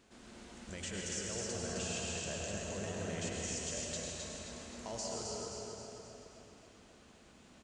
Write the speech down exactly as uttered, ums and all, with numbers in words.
Make sure it's skeletal mesh, that import animation is checked. Also,